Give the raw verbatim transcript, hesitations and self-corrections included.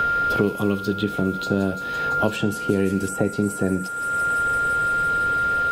through all of the different uh, options here in the settings, and